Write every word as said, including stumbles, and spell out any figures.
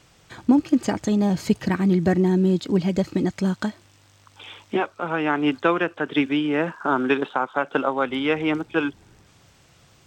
ممكن تعطينا فكرة عن البرنامج والهدف من إطلاقه؟ يعني الدورة التدريبية للإسعافات الأولية هي مثل